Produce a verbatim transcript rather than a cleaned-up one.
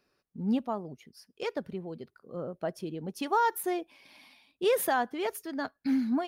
не получится. Это приводит к потере мотивации, и, соответственно, мы